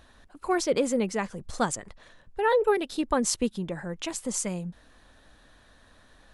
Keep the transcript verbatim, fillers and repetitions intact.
Of course, it isn't exactly pleasant, but I'm going to keep on speaking to her just the same.